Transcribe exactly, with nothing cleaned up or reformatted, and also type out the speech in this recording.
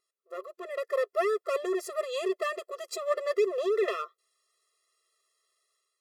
வகுப்பு நடக்கிறப்ப கல்லூரி சுவர் ஏறி தாண்டி குதிச்சு ஓடுனது நீங்களா?